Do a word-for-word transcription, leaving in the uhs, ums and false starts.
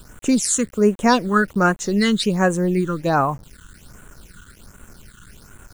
She's sickly, can't work much, and then she has her little gal.